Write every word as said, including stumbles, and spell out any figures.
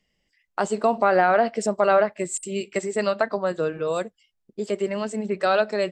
así con palabras que son palabras que sí, que sí se nota como el dolor y que tienen un significado a lo que le